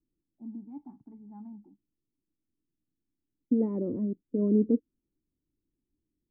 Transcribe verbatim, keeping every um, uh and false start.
En Villeta, precisamente. Claro, ay, qué bonito.